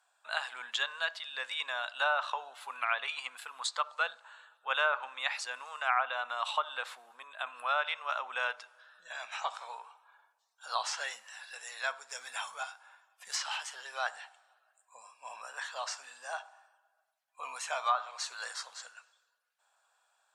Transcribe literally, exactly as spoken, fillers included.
أهل الجنة الذين لا خوف عليهم في المستقبل ولا هم يحزنون على ما خلفوا من أموال وأولاد. نعم، حققوا الأصلين الذين لا بد منهما في صحة العبادة، وهما الإخلاص لله والمتابعة لرسول الله صلى الله عليه وسلم.